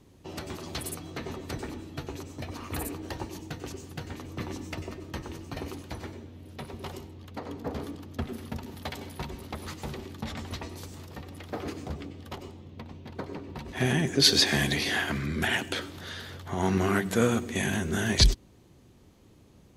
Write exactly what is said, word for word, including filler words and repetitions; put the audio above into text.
Hey, this is handy. A map. All marked up. Yeah, nice.